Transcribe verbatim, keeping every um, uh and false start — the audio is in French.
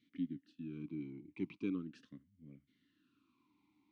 plie de petits euh, de capitaine en extra. Voilà.